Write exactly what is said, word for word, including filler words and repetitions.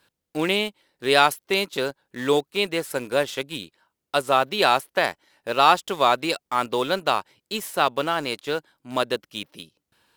उ'नें रियासतें च लोकें दे संघर्श गी अजादी आस्तै राश्ट्रवादी अंदोलन दा हिस्सा बनाने च मदद कीती।